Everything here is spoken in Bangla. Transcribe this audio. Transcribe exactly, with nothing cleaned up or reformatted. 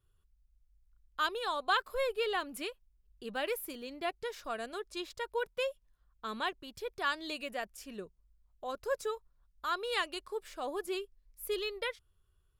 আমি অবাক হয়ে গেলাম যে এবারে সিলিণ্ডারটা সরানোর চেষ্টা করতেই আমার পিঠে টান লেগে যাচ্ছিল, অথচ আমি আগে খুব সহজেই সিলিণ্ডার